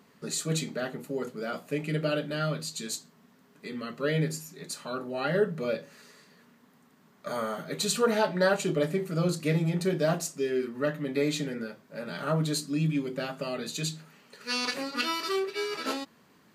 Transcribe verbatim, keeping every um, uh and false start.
like switching back and forth without thinking about it now. It's just in my brain. It's it's hardwired, but uh, it just sort of happened naturally. But I think for those getting into it, that's the recommendation, and the and I would just leave you with that thought is just